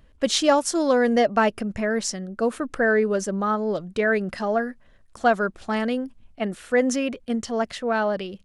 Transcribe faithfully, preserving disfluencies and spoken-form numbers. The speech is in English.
But she also learned that by comparison, Gopher Prairie was a model of daring color, clever planning, and frenzied intellectuality.